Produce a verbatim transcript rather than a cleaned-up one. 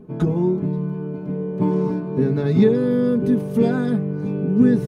gold, and I yearn to fly with